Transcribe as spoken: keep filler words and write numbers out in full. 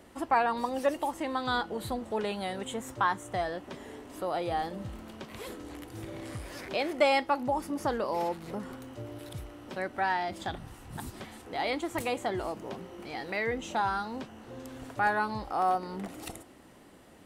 Kasi parang mga ganito kasi mga usong kulay ngayon, which is pastel. So, ayan. And then, pagbukas mo sa loob, surprise, charot. Ayan siya sa guys sa loob. Oh. Ayan, meron siyang parang, um,